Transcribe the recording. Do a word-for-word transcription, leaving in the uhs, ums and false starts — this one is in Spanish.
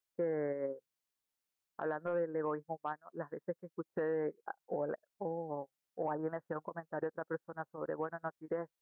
que, hablando del egoísmo humano, las veces que escuché o, o, o alguien hacía un comentario a otra persona sobre, bueno, no tires